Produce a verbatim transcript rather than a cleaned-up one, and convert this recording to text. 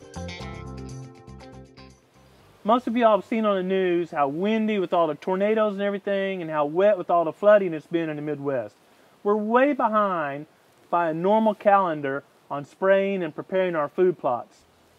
Most of y'all have seen on the news how windy with all the tornadoes and everything, and how wet with all the flooding it's been in the Midwest. We're way behind by a normal calendar on spraying and preparing our food plots.